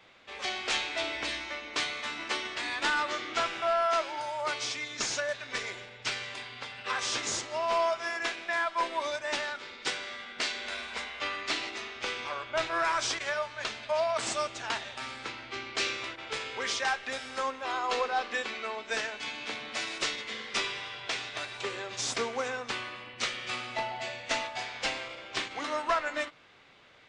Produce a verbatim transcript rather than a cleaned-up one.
And I remember what she said to me, how she swore that it never would end. I remember how she held me oh so tight. Wish I didn't know now what I didn't know then. Against the wind, we were running in